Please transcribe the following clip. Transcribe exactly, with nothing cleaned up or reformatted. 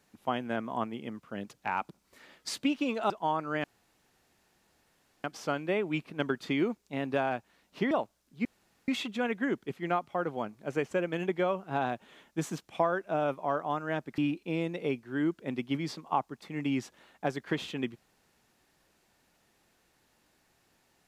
find them on the Imprint app. Speaking of on-ramp Sunday, week number two, and uh, here you you should join a group if you're not part of one. As I said a minute ago, uh, this is part of our on-ramp to be in a group and to give you some opportunities as a Christian to be